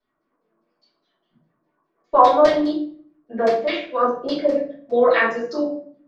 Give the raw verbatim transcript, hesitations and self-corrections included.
Formerly, the dish was eaten more as a soup.